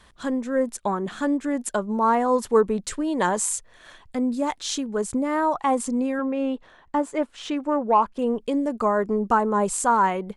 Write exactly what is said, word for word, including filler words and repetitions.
Hundreds on hundreds of miles were between us, and yet she was now as near me as if she were walking in the garden by my side.